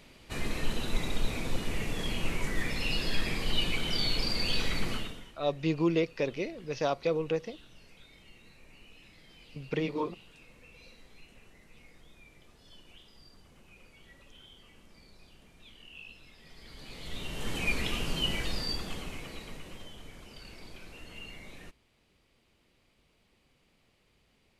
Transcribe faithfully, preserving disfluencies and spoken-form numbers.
बिगू lake करके, वैसे आप क्या बोल रहे थे? ब्रिगो।